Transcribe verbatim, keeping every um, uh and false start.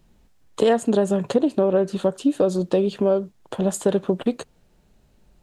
Die ersten drei Sachen kenne ich noch relativ aktiv, also denke ich mal, Palast der Republik.